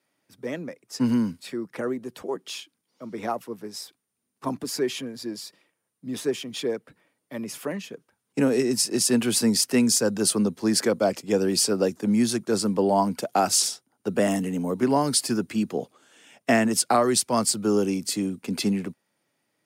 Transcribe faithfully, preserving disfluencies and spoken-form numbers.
his bandmates mm-hmm. to carry the torch on behalf of his compositions, his musicianship, and his friendship. You know, it's it's interesting. Sting said this when the Police got back together. He said, like, the music doesn't belong to us, the band, anymore. It belongs to the people. And it's our responsibility to continue to